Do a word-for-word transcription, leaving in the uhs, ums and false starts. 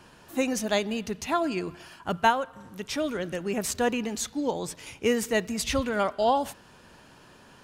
Things that I need to tell you about the children that we have studied in schools is that these children are all